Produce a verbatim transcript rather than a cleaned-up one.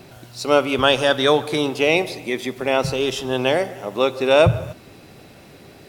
Some of you might have the old King James. It gives you pronunciation in there. I've looked it up.